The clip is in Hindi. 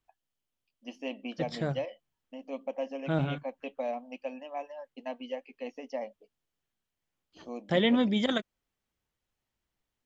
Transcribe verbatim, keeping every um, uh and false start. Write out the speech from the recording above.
जिससे वीजा मिल अच्छा। जाए। नहीं तो पता चले हाँ कि हाँ। एक हफ्ते पर हम निकलने वाले हैं, बिना वीजा के कैसे जाएंगे, तो थाईलैंड में दिक्कत। वीजा लग